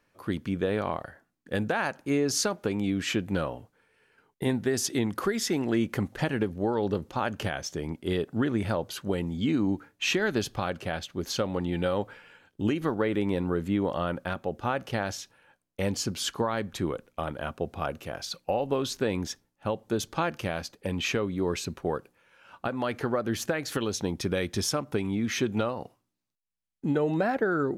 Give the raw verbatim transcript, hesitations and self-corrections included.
creepy they are. And that is something you should know. In this increasingly competitive world of podcasting, it really helps when you share this podcast with someone you know, leave a rating and review on Apple Podcasts, and subscribe to it on Apple Podcasts. All those things help this podcast and show your support. I'm Mike Carruthers. Thanks for listening today to Something You Should Know. No matter